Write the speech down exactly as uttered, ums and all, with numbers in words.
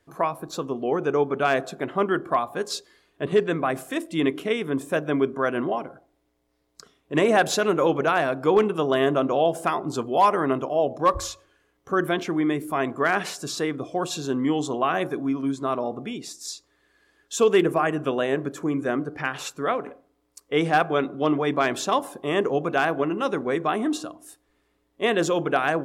prophets of the Lord, that Obadiah took an hundred prophets and hid them by fifty in a cave and fed them with bread and water. And Ahab said unto Obadiah, Go into the land unto all fountains of water and unto all brooks. Peradventure we may find grass to save the horses and mules alive, that we lose not all the beasts. So they divided the land between them to pass throughout it. Ahab went one way by himself, and Obadiah went another way by himself. And as Obadiah